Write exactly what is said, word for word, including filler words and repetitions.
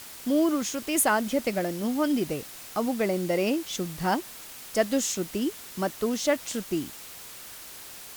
ಮೂರು ಶ್ರುತಿ ಸಾಧ್ಯತೆಗಳನ್ನು ಹೊಂದಿದೆ, ಅವುಗಳೆಂದರೆ ಶುದ್ಧ, ಚತುಶ್ರುತಿ ಮತ್ತು ಷಟ್ಶ್ರುತಿ.